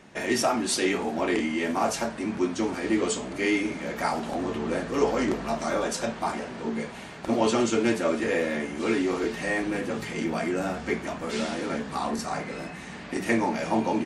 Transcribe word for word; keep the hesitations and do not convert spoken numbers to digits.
喺三月四號，我哋夜晚七點半鐘喺呢個崇基嘅教堂嗰度咧，嗰度可以容納大約係七百人到嘅。咁我相信咧就即係如果你要去聽咧，就企位啦，逼入去啦，因為爆晒㗎啦。你聽過倪匡講？